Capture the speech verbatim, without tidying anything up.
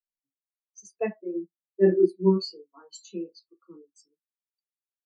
suspecting that it was worsened by his chance for clemency.